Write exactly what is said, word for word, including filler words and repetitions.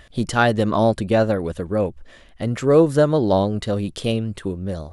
He tied them all together with a rope, and drove them along till he came to a mill.